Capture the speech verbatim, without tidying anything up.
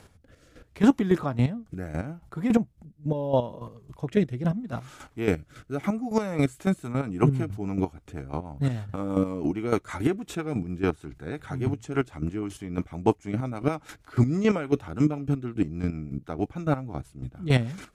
계속 빌릴 거 아니에요? 네. 그게 좀 뭐 걱정이 되긴 합니다. 예. 그래서 한국은행의 스탠스는 이렇게 음. 보는 것 같아요. 네. 어, 우리가 가계부채가 문제였을 때 가계부채를 잠재울 수 있는 방법 중에 하나가 금리 말고 다른 방편들도 있는다고 판단한 것 같습니다. 예.